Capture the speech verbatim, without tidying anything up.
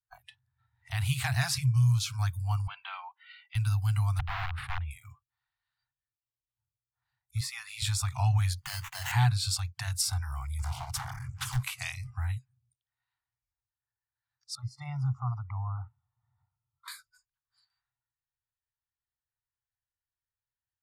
Right. And he kind of, as he moves from like one window into the window on the door in front of you, you see that he's just like always dead. That hat is just like dead center on you the whole time. Okay. Right? So he stands in front of the door.